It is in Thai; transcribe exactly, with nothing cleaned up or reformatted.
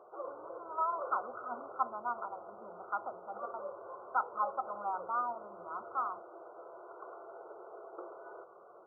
ว่าค่ะลูกค้ามีคำแนะนำอะไรดีๆนะคะเผื่อฉันจะไปปรับใช้กับโรงแรมได้อะไรอย่างเงี้ยค่ะ